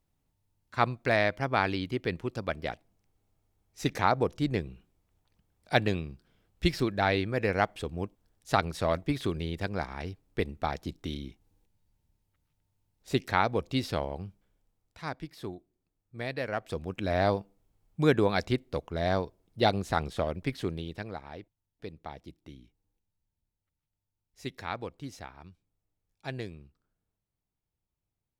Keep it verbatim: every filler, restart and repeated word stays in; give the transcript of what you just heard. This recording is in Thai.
คำแปลพระบาลีที่เป็นพุทธบัญญัติสิกขาบทที่หนึ่งอันหนึ่งภิกษุใดไม่ได้รับสมมุติสั่งสอนภิกษุณีทั้งหลายเป็นปาจิตตีสิกขาบทที่สองถ้าภิกษุแม้ได้รับสมมุติแล้วเมื่อดวงอาทิตย์ตกแล้วยังสั่งสอนภิกษุณีทั้งหลายเป็นปาจิตตีสิกขาบทที่สามอันหนึ่ง